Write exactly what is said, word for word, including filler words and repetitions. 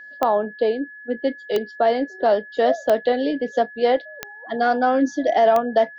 The fountain, with its inspiring sculpture, certainly disappeared unannounced around that